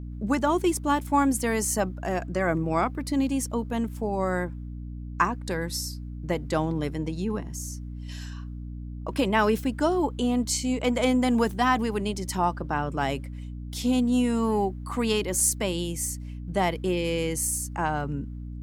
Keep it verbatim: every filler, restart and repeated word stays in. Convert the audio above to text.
with all these platforms, there is a, uh, there are more opportunities open for actors that don't live in the U S. Okay, now if we go into, and, and then with that, we would need to talk about, like, can you create a space that is um,